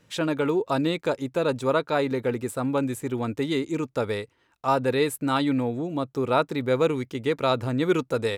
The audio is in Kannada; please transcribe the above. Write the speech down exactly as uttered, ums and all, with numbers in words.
ಲಕ್ಷಣಗಳು ಅನೇಕ ಇತರ ಜ್ವರ ಕಾಯಿಲೆಗಳಿಗೆ ಸಂಬಂಧಿಸಿರುವಂತೆಯೇ ಇರುತ್ತವೆ, ಆದರೆ ಸ್ನಾಯು ನೋವು ಮತ್ತು ರಾತ್ರಿ ಬೆವರುವಿಕೆಗೆ ಪ್ರಾಧಾನ್ಯವಿರುತ್ತದೆ.